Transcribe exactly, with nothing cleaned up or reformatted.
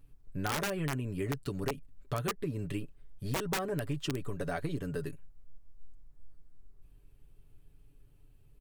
நாராயணனின் எழுத்து முறை பகட்டு இன்றி இயல்பான நகைச்சுவை கொண்டதாக இருந்தது.